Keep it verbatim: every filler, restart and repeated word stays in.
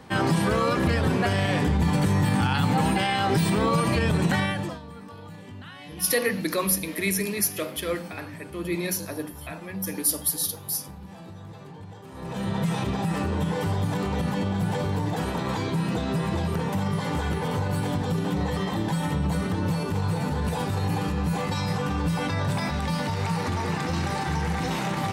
Down this road feeling bad. I'm going down this road feeling bad. Instead, it becomes increasingly structured and heterogeneous as it fragments into subsystems.